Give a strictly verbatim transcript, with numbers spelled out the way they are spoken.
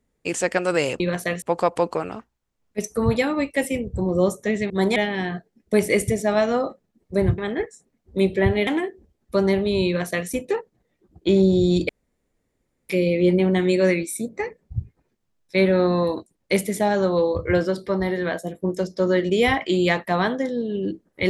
Ir sacando de Iba a ser, poco a poco, ¿no? pues como ya voy casi como dos, tres semanas, mañana, pues este sábado, bueno, semanas, mi plan era poner mi bazarcito y que viene un amigo de visita, pero este sábado los dos poner el bazar juntos todo el día y acabando el, el